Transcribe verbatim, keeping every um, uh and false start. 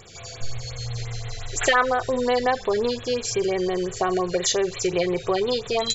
Самая умная на планете Вселенная, на самой большой вселенной планете.